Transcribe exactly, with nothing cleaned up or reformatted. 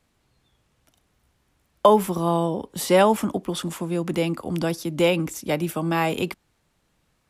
overal zelf een oplossing voor wil bedenken, omdat je denkt, ja, die van mij, ik